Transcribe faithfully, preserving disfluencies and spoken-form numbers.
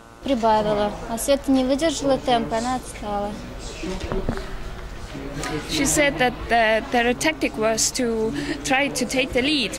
Прибавила, а Света не выдержала темпа, она отстала. She said that uh, their tactic was to try to take the lead,